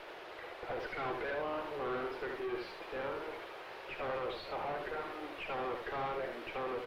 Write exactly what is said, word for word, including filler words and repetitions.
Pascal Balon, Lorenzo Giustiano, Charles Sahagam, John of God, and John of